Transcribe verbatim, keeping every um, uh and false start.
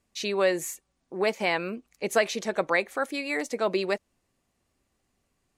she was with him. It's like she took a break for a few years to go be with